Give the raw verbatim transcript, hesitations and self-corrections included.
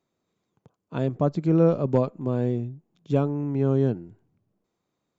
I am particular about my